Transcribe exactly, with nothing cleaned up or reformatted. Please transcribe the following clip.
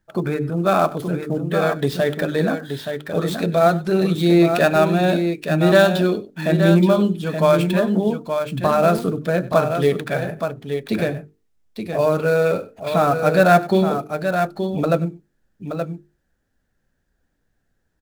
को भेज दूंगा, आप उसमें फूड डिसाइड कर लेना डिसाइड कर और उसके बाद ये क्या नाम है, क्या मेरा जो है मिनिमम जो कॉस्ट है वो कॉस्ट बारह सौ रुपए पर प्लेट का है पर प्लेट ठीक है ठीक है और हाँ अगर आपको अगर आपको मतलब मतलब